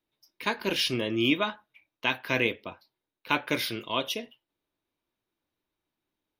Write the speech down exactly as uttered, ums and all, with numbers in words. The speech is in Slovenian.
Kakršna njiva, taka repa, kakršen oče,